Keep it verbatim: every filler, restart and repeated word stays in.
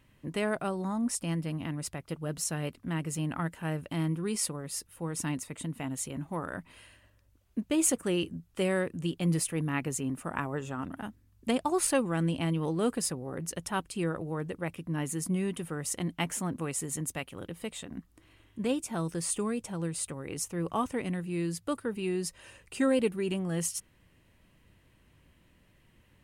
They're a long-standing and respected website, magazine, archive, and resource for science fiction, fantasy, and horror. Basically, they're the industry magazine for our genre. They also run the annual Locus Awards, a top-tier award that recognizes new, diverse, and excellent voices in speculative fiction. They tell the storyteller's stories through author interviews, book reviews, curated reading lists,